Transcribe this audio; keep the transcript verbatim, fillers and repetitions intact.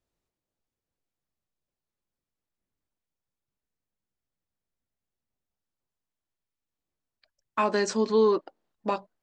아, 네, 저도 막